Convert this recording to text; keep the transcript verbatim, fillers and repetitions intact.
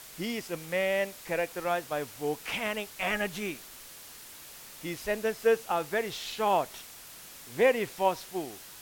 He is a man characterized by volcanic energy. His sentences are very short, very forceful,